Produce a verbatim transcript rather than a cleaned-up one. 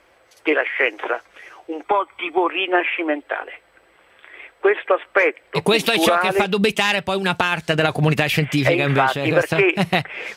della scienza, un po' tipo rinascimentale. Questo aspetto e questo è ciò che fa dubitare poi una parte della comunità scientifica, invece. Perché